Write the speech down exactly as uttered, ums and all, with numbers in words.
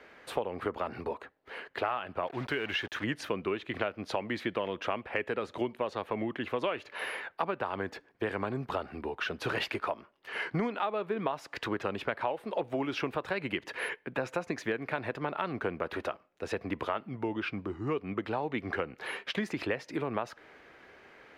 Herausforderung für Brandenburg. Klar, ein paar unterirdische Tweets von durchgeknallten Zombies wie Donald Trump hätte das Grundwasser vermutlich verseucht. Aber damit wäre man in Brandenburg schon zurechtgekommen. Nun aber will Musk Twitter nicht mehr kaufen, obwohl es schon Verträge gibt. Dass das nichts werden kann, hätte man ahnen können bei Twitter. Das hätten die brandenburgischen Behörden beglaubigen können. Schließlich lässt Elon Musk